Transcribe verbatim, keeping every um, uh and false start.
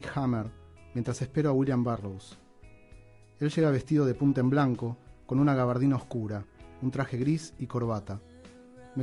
Hammer mientras espero a William Burroughs. Él llega vestido de punta en blanco, con una gabardina oscura, un traje gris y corbata.